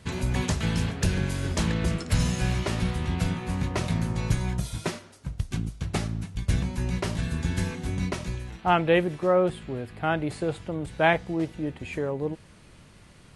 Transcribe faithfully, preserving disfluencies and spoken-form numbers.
I'm David Gross with Conde Systems, back with you to share a little